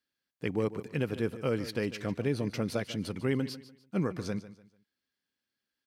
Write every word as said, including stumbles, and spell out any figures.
They work with innovative early-stage companies on transactions and agreements and represent